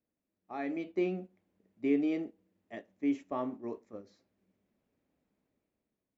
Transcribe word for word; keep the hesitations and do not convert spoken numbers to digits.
I am meeting Deneen at Fish Farm Road first.